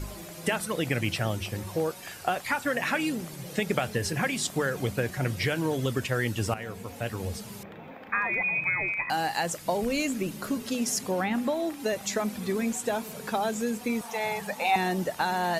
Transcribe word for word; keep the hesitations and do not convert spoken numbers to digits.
definitely going to be challenged in court. Uh, Catherine, how do you think about this, and how do you square it with a kind of general libertarian desire for federalism? Uh, as always, the kooky scramble that Trump doing stuff causes these days, and uh,